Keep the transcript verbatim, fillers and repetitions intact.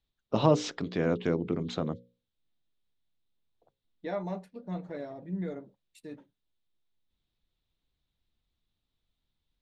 Daha az sıkıntı yaratıyor bu durum sana. Ya mantıklı kanka ya. Bilmiyorum. İşte